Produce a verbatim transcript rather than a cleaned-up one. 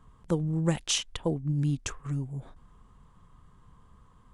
The wretch told me true.